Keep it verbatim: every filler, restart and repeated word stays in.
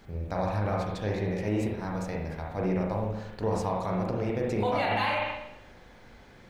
แต่ว่าทางเราชดเชยคืนแค่ ยี่สิบห้าเปอร์เซ็นต์ นะครับพอดีเราต้องตรวจสอบก่อนว่าตรงนี้เป็นจริงผมอยากได้